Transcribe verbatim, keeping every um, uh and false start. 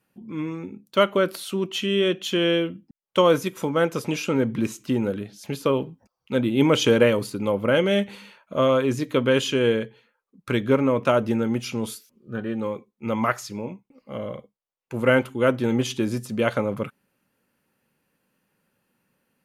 това, което се случи е, че този език в момента с нищо не блести, нали. В смисъл, нали, имаше Rails едно време, езика беше прегърнал тази динамичност, нали, на, на максимум, по времето, когато динамичните езици бяха на върх.